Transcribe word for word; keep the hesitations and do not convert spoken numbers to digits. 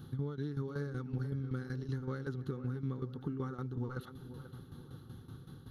هو ليه هواية مهمة؟ ليه الهواية لازم تبقى مهمة ويبقى كل واحد عنده هواية؟